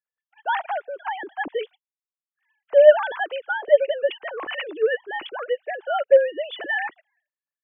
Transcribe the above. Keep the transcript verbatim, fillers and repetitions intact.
They are not ifade edilen bestemelerin U S National Defense Authorization Act.